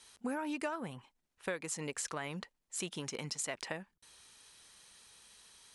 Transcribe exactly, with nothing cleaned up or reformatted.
"Where are you going?" Ferguson exclaimed, seeking to intercept her.